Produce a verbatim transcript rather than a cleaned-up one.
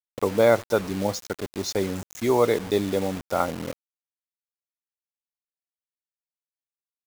Roberta dimostra che tu sei un fiore delle montagne.